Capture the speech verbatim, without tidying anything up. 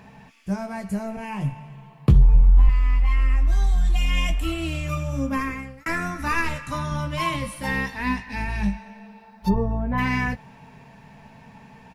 Toma, toma. Para, moleque, o bailão vai começar.